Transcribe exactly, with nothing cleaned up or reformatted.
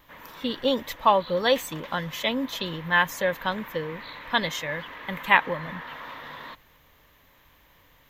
He inked Paul Gulacy on Shang-Chi, Master of Kung Fu, Punisher, and Catwoman.